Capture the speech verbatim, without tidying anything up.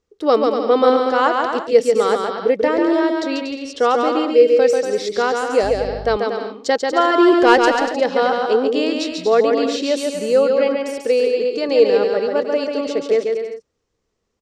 त्वं मम कार्ट् इत्यस्मात् ब्रिटानिया ट्रीट् स्ट्राबेरी वेफर्स् निष्कास्य तं चत्वारि काचकूप्यः एङ्गेज् बाडिलिशियस् डीयोडरण्ट् स्प्रे इत्यनेन परिवर्तयितुं शक्यसे?